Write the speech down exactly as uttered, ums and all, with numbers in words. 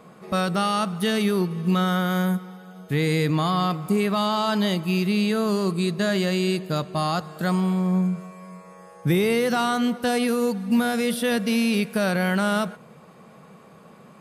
पदाब्जयुग्म प्रेमाब्धिवान् गिरियोगिदयैकपात्रम् वेदान्तयुग्म विशदीकरण